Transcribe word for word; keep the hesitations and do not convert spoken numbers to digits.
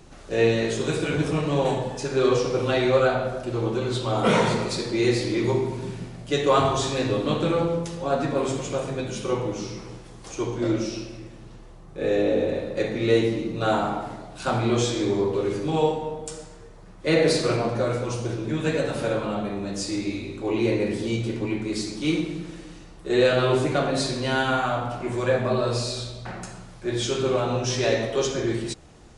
Ε, στο δεύτερο ημίχρονο, ξέρετε, όσο περνάει η ώρα και το αποτέλεσμα σε πιέζει λίγο και το άγχος είναι εντονότερο, ο αντίπαλος προσπαθεί με τους τρόπους τους οποίους ε, επιλέγει να χαμηλώσει λίγο το ρυθμό. Έπεσε πραγματικά ο ρυθμός του παιχνιδιού, δεν καταφέραμε να μείνουμε έτσι πολύ ενεργοί και πολύ πιεστικοί. Ε, αναλωθήκαμε σε μια κυκλοφορία μπάλας περισσότερο ανούσια εκτός περιοχής.